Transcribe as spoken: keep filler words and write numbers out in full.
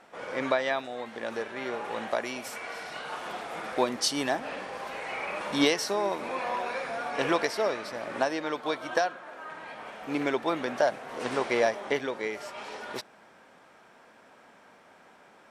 en Bayamo o en Pinar del Río o en París o en China, y eso es lo que soy, o sea, nadie me lo puede quitar ni me lo puede inventar, es lo que hay, es lo que es.